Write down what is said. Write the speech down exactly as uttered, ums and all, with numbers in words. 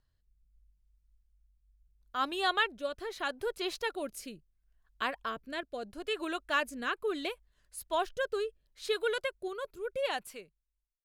আমি আমার যথাসাধ্য চেষ্টা করছি, আর আপনার পদ্ধতিগুলো কাজ না করলে স্পষ্টতই সেগুলোতে কোনও ত্রুটি আছে।